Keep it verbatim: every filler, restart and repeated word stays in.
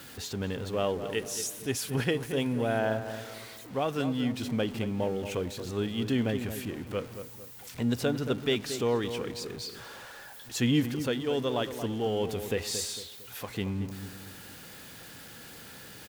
Just a minute as well. It's this weird thing where rather than you just making moral choices, you do make a few, but in the terms of the big story choices, so you've so you're the like the lord of this fucking